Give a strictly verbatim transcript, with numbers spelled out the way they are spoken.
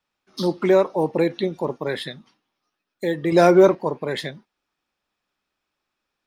Nuclear Operating Corporation, a Delaware corporation.